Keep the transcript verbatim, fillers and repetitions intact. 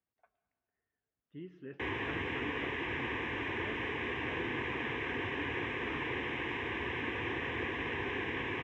Dies lässt sich ganz einfach